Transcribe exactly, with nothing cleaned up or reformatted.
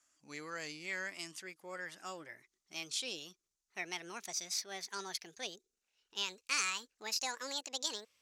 We were a year and three quarters older, and she... Her metamorphosis was almost complete, and I was still only at the beginning.